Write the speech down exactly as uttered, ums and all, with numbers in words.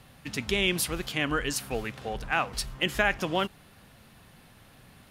to games where the camera is fully pulled out. In fact, the one